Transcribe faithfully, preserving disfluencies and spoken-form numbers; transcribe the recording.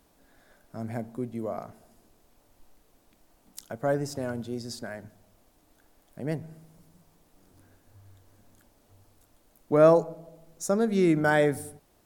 um, how good you are. I pray this now in Jesus' name. Amen. Well, some of you may have